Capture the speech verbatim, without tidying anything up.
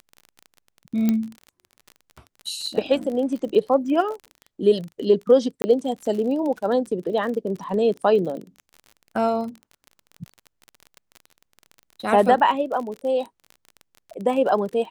امم مش بحيث ان انت تبقي فاضيه لل... للبروجكت اللي انت هتسلميهم، وكمان انت بتقولي عندك امتحانات فاينل، اه مش فده عارفة. بقى هيبقى متاح ده هيبقى متاح